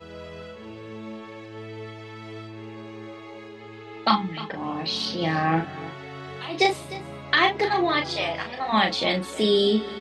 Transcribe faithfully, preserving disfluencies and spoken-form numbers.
Oh my gosh, yeah. I just, I'm gonna watch it. I'm gonna watch it and see